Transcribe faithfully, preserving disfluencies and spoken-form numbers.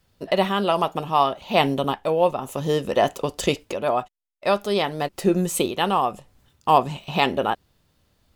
Det handlar om att man har händerna ovanför huvudet och trycker då återigen med tumsidan av, av händerna.